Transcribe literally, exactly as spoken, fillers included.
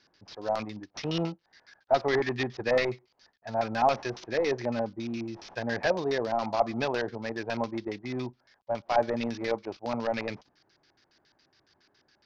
surrounding the team. That's what we're here to do today. And that analysis today is going to be centered heavily around Bobby Miller, who made his M L B debut, went five innings, gave up just one run against